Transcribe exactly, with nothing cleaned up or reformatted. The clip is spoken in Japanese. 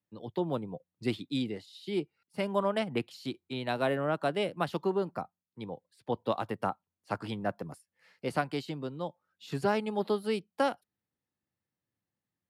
のお供にもぜひいいですし、戦後のね歴史流れの中で、まあ、食文化にもスポットを当てた作品になってます。えー産経新聞の取材に基づいた